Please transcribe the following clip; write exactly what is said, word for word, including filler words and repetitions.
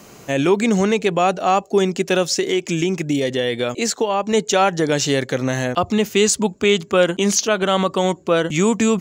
Login होने के बाद आपको इनकी तरफ से एक लिंक दिया जाएगा। इसको आपने चार जगह शेयर करना है, अपने फेसबुक पेज पर, इंस्टाग्राम अकाउंट पर, यूट्यूब